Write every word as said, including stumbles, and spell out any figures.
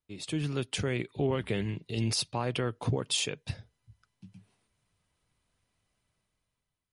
A stridulatory organ in spider courtship.